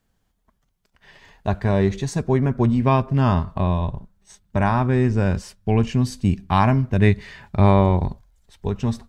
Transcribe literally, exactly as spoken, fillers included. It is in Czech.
Tak ještě se pojďme podívat na uh, zprávy ze společností A R M, tedy uh, společnost